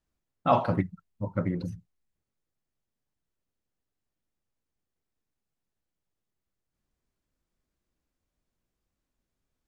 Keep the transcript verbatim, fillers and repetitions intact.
Ah, ho capito, ho capito.